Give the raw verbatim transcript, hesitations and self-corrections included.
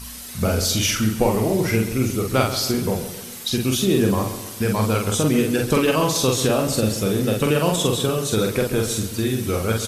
Ben, si je suis pas gros, j'ai plus de place, c'est bon. C'est aussi élémentaire que ça, mais la tolérance sociale s'est installée. La tolérance sociale, c'est la capacité de rester